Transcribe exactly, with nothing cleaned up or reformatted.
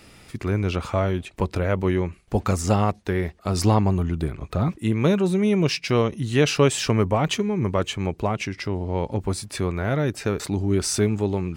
Світлини жахають потребою показати зламану людину, так? І ми розуміємо, що є щось, що ми бачимо. Ми бачимо плачучого опозиціонера, і це слугує символом